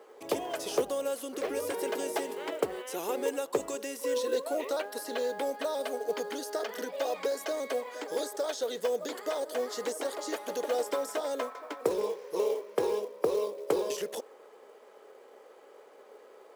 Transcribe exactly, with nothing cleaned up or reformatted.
C'est chaud dans la zone, double sept, c'est le Brésil. Ça ramène la coco des îles. J'ai les contacts, aussi les bons plavons. On peut plus stable, grip pas, baisse d'un ton. Resta, j'arrive en big patron. J'ai des certifs, plus de place dans le salon. Oh, oh, oh, oh, oh. Je lui prends.